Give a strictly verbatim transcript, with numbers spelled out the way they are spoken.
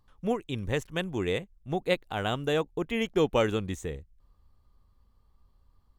মোৰ ইনভেষ্টমেণ্টবোৰে মোক এক আৰামদায়ক অতিৰিক্ত উপাৰ্জন দিছে।